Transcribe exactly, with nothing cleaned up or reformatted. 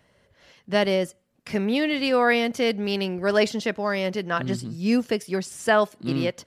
that is community-oriented, meaning relationship-oriented, not mm-hmm. just you fix yourself, mm. idiot.